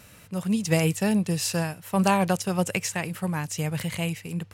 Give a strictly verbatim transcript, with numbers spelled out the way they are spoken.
nog niet weten. Dus uh, vandaar dat we wat extra informatie hebben gegeven in de